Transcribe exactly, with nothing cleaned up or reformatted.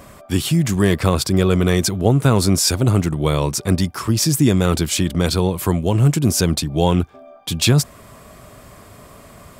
The huge rear casting eliminates one thousand seven hundred welds and decreases the amount of sheet metal from one hundred seventy-one to just